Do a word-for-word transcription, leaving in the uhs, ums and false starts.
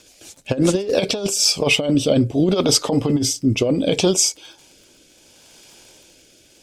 Henry Eccles, wahrscheinlich ein Bruder des Komponisten John Eccles.